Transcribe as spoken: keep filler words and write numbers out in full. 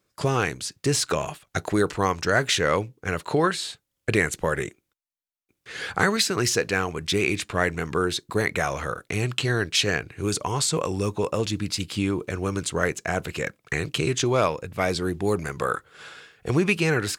climbs, disc golf, a queer prom drag show, and of course, a dance party. I recently sat down with J H Pride members Grant Gallagher and Karen Chen, who is also a local L G B T Q and women's rights advocate and K H O L advisory board member. And we began our discussion